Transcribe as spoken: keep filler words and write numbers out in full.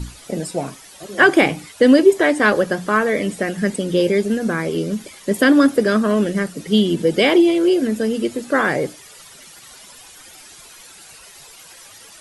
in the swamp. Okay, the movie starts out with a father and son hunting gators in the bayou. The son wants to go home and has to pee, but daddy ain't leaving until he gets his prize.